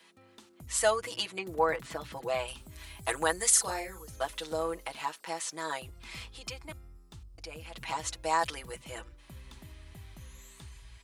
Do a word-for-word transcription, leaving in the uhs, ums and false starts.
So the evening wore itself away, and when the squire was left alone at half past nine, he did not know the day had passed badly with him.